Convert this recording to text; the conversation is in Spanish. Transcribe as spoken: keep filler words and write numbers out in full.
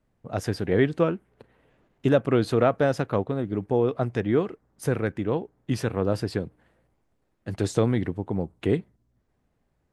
asesoría virtual, y la profesora apenas acabó con el grupo anterior, se retiró y cerró la sesión. Entonces todo mi grupo como, ¿qué?